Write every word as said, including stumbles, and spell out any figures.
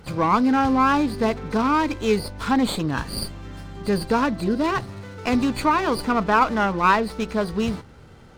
wrong in our lives, that God is punishing us. Does God do that? And do trials come about in our lives because we've